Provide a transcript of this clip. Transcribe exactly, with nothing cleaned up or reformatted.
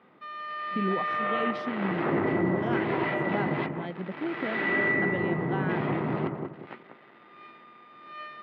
כאילו אחרי שהיא אמרה, סבבה, היא אמרה את זה בטוויטר, אבל היא אמרה